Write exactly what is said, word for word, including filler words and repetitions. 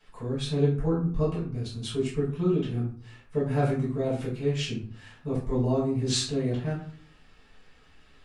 of course, had important public business which precluded him from having the gratification of prolonging his stay at Hampton.